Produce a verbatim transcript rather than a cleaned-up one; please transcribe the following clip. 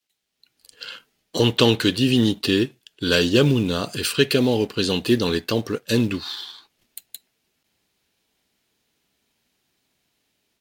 En tant que divinité, la Yamuna est fréquemment représentée dans les temples hindous.